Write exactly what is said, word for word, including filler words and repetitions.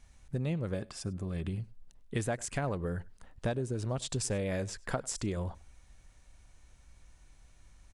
"The name of it," said the lady, "is Excalibur. That is as much to say as cut steel."